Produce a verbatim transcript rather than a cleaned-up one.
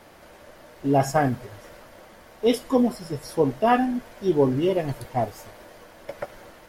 Las anclas: es como si se soltaran y volvieran a fijarse.